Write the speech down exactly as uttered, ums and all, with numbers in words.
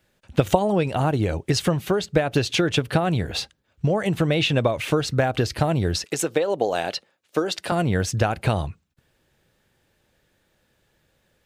The following audio is from First Baptist Church of Conyers. More information about First Baptist Conyers is available at first conyers dot com.